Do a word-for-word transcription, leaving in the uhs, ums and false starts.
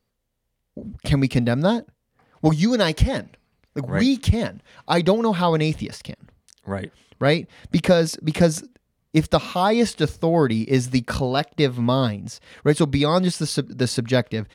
Can we condemn that? Well, you and I can. Like right. we can. I don't know how an atheist can. Right. Right? Because because if the highest authority is the collective minds, right? So beyond just the sub, the subjective,